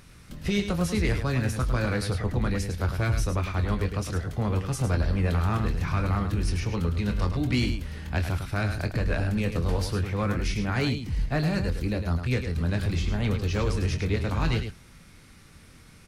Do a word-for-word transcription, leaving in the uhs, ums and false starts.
في تفاصيل أخبارنا استقبل رئيس الحكومة الاستفخاف صباح اليوم بقصر الحكومة بالقصبة الأمين العام للاتحاد العام التونسي للشغل نور الدين الطبوبي. الفخفاخ أكد أهمية تواصل الحوار الاجتماعي الهادف إلى تنقية المناخ الاجتماعي وتجاوز الإشكاليات العالقة